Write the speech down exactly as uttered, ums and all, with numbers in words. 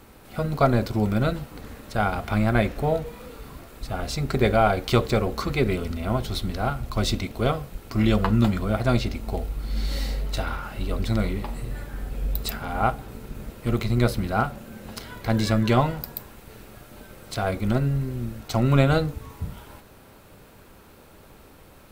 현관에 들어오면은 자 방이 하나 있고, 자 싱크대가 기역자로 크게 되어 있네요. 좋습니다. 거실이 있고요. 분리형 원룸이고요. 화장실 있고. 자 이게 엄청나게 자 이렇게 생겼습니다. 단지 전경. 자 여기는 정문에는